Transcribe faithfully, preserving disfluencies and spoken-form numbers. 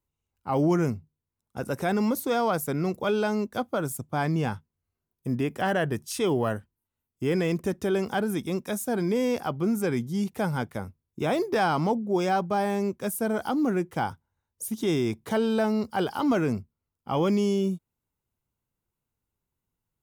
a wurin a tsakanin masoya wasannin ƙwallon ƙafar Sipaniya, inda ya ƙara da cewar yanayin tattalin arzikin ƙasar ne abin zargi kan hakan, yayin da magoya bayan ƙasar Amurka suke kallon al'amarin a wani